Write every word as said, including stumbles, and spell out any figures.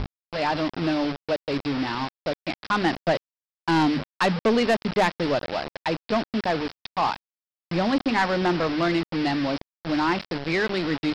I don't know what they do now, so I can't comment, but um, I believe that's exactly what it was. I don't think I was taught. The only thing I remember learning from them was when I severely reduced